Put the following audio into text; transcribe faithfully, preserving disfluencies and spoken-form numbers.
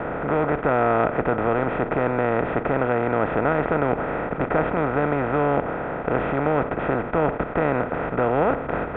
נחגוג את, ה, את הדברים שכן, שכן ראינו השנה. יש לנו, ביקשנו זה מזו רשימות של טופ עשר סדרות